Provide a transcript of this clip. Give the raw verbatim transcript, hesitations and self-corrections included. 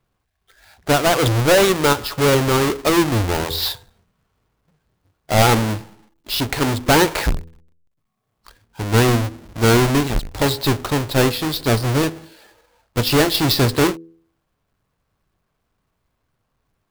that that was very much where Naomi was. Um, she comes back. Her name, Naomi, has positive connotations, doesn't it? But she actually says, don't